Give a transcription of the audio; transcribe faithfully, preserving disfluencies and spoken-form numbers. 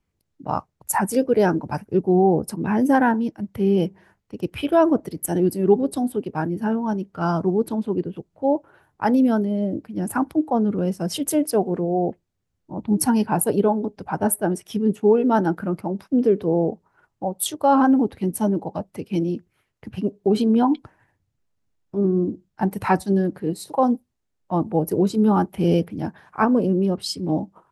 막 자질구레한 거 말고 정말 한 사람한테 되게 필요한 것들 있잖아요. 요즘 로봇 청소기 많이 사용하니까 로봇 청소기도 좋고 아니면은 그냥 상품권으로 해서 실질적으로 어, 동창회 가서 이런 것도 받았어 하면서 기분 좋을 만한 그런 경품들도 어, 추가하는 것도 괜찮을 것 같아. 괜히 그 백오십 명 음, 한테 다 주는 그 수건 어 뭐지 오십 명한테 그냥 아무 의미 없이 뭐